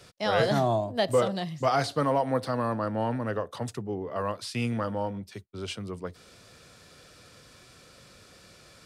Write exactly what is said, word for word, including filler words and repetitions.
Oh, right? oh that's but, so nice. But I spent a lot more time around my mom, and I got comfortable around seeing my mom take positions of like